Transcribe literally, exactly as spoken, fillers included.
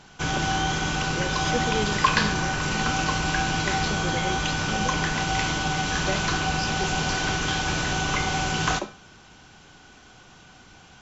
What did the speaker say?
La surréalisation de la partir de la balustrade vers le site.